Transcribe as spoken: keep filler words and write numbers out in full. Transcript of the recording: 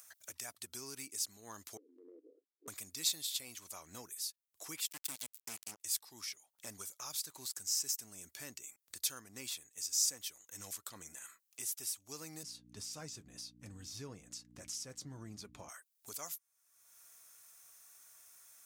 Adaptability is more important than ever. When conditions change without notice, quick strategic thinking is crucial. And with obstacles consistently impending, determination is essential in overcoming them. It's this willingness, decisiveness, and resilience that sets Marines apart. With our